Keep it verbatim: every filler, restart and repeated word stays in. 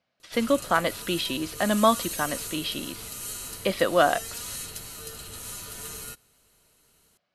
single-planet species and a multi-planet species, if it works.